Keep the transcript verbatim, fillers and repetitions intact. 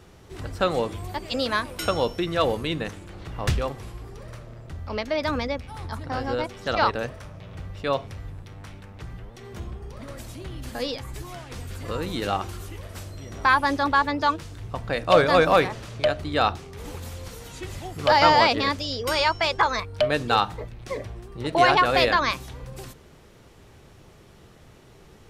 趁我要给你吗？趁我病要我命呢，好凶！我没被动，我没被。哦 ，OK OK OK， 下老腿，秀，可以，可以啦。八分鐘，八分鐘。OK， 哎哎哎，兄弟啊！哎哎哎，兄弟，我也要被動哎。免啦，你我也要被動哎。